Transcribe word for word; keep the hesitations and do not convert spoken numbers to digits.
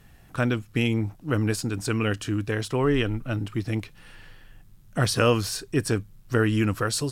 kind of being reminiscent and similar to their story. And, and we think ourselves, it's a very universal